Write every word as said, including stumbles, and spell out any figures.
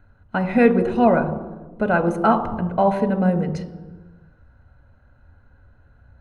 I heard with horror, but I was up and off in a moment.